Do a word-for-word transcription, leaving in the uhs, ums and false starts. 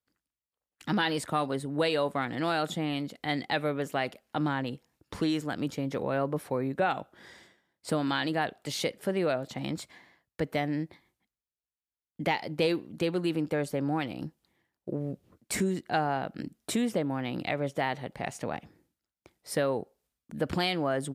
Amani's car was way over on an oil change, and Everett was like, Amani, please let me change your oil before you go. So Amani got the shit for the oil change, but then that they they were leaving Thursday morning. Tuesday, um, Tuesday morning, Everett's dad had passed away. So the plan was